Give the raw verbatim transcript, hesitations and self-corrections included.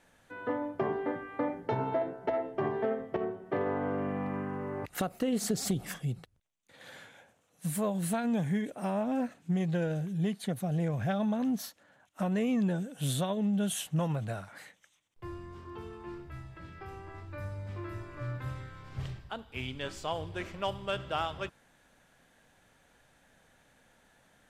Wat deze Siegfried. We vangen u aan met een liedje van Leo Hermans aan een zondagsnamiddag. Aan een zondagsnamiddag